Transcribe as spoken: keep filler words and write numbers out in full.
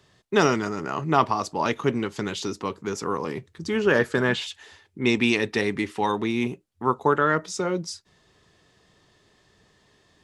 No, no, no, no, no. Not possible. I couldn't have finished this book this early. Because usually I finish maybe a day before we record our episodes.